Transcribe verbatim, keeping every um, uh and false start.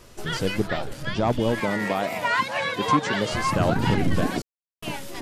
and said goodbye. Job well done by all. The teacher, Missus Stout, put it best.